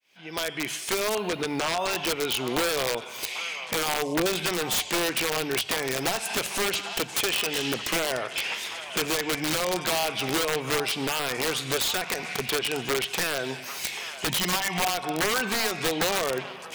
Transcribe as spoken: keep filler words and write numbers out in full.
You might be filled with the knowledge of his will in all wisdom and spiritual understanding. And that's the first petition in the prayer, that they would know God's will, verse nine. Here's the second petition, verse ten, that you might walk worthy of the Lord